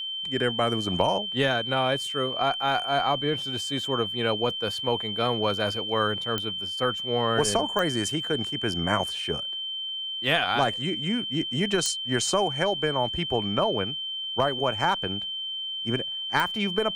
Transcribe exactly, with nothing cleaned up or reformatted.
to get everybody that was involved. Yeah, no, it's true. I, I, I'll be interested to see sort of, you know, what the smoking gun was, as it were, in terms of the search warrant. What's and, so crazy is he couldn't keep his mouth shut. Yeah. Like, I, you, you, you, you just, you're so hell-bent on people knowing, right, what happened, even after you've been a